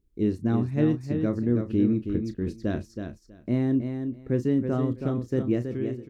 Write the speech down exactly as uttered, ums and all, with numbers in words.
is now headed to Governor Jamie Pritzker's desk. And, and President Donald Trump said yesterday